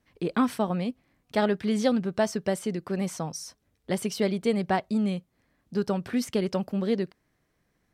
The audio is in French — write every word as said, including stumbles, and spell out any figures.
et informée, car le plaisir ne peut pas se passer de connaissances. La sexualité n'est pas innée, d'autant plus qu'elle est encombrée de